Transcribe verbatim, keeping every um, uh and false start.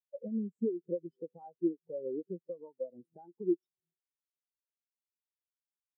Emisiju u središte pažnje u kojoj je učestvovao Goran Stanković,